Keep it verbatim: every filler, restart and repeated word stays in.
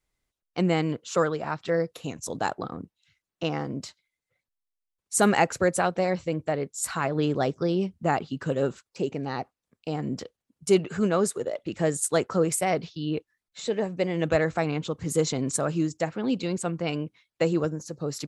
and then shortly after canceled that loan. And some experts out there think that it's highly likely that he could have taken that and did who knows with it, because like Chloe said, he should have been in a better financial position. So he was definitely doing something that he wasn't supposed to